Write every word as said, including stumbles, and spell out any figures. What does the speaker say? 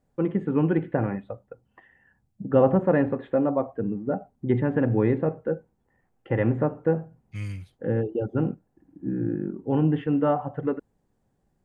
Son iki sezondur iki tane oyuncu sattı. Galatasaray'ın satışlarına baktığımızda geçen sene Boya'yı sattı. Kerem'i sattı. Hmm. Ee, yazın. Ee, onun dışında hatırladığım